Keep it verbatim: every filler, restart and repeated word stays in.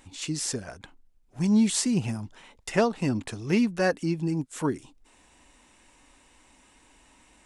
she said, "When you see him, tell him to leave that evening free."